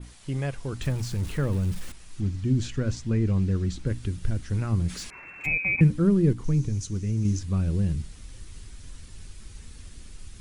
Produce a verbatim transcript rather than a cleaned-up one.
He met Hortense and Carolyn, with due stress laid on their respective patronymics, an early acquaintance with Amy's violin.